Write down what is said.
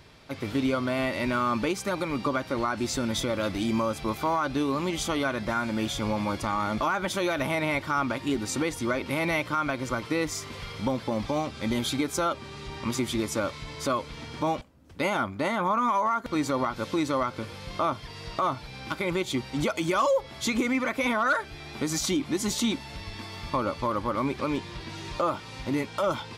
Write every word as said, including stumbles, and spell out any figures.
Like the video, man, and um basically I'm gonna go back to the lobby soon and show you the other emotes. But before I do, let me just show y'all the down animation one more time. Oh, I haven't shown y'all the hand-to-hand combat either. So basically, right, the hand-to-hand combat is like this, boom, boom, boom, and then she gets up. Let me see if she gets up. So, boom, damn, damn, hold on, Oraka, please, Oraka, please, Oraka. Uh, uh, I can't hit you. Yo, yo, she can hit me, but I can't hit her. This is cheap. This is cheap. Hold up, hold up, hold up. Let me, let me. Uh, and then uh,